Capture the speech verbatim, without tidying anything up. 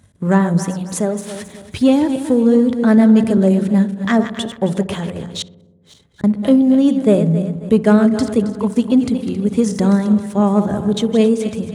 Rousing himself, Pierre followed Anna Mikhailovna out of the carriage, and only then began to think of the interview with his dying father which awaited him.